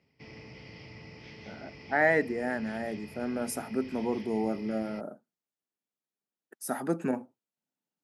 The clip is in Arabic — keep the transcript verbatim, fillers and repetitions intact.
عادي يعني عادي فاهم، صاحبتنا برضو ولا صاحبتنا.